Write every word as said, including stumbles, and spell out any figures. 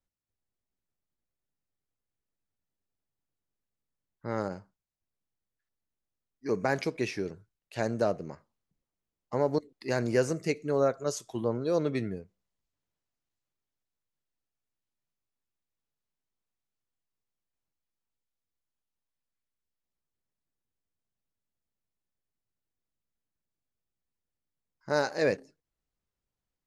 Ha. Yo, ben çok yaşıyorum kendi adıma. Ama bu yani yazım tekniği olarak nasıl kullanılıyor onu bilmiyorum. Ha, evet.